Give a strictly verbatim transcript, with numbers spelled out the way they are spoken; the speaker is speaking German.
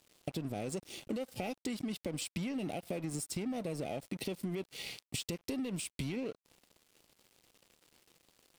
Art und Weise. Und da fragte ich mich beim Spielen, und auch weil dieses Thema da so aufgegriffen wird, steckt in dem Spiel